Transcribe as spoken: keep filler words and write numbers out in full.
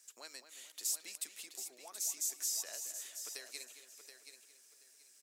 women to speak to people who want to see success, but they're getting, but they're getting